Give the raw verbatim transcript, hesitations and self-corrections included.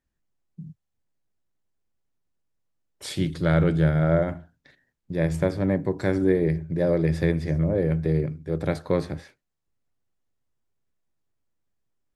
Sí, claro, ya, ya estas son épocas de, de adolescencia, ¿no? De, de, de otras cosas.